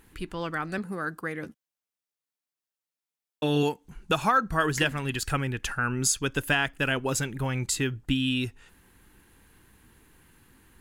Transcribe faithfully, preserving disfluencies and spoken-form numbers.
people around them who are greater. Oh, the hard part was definitely just coming to terms with the fact that I wasn't going to be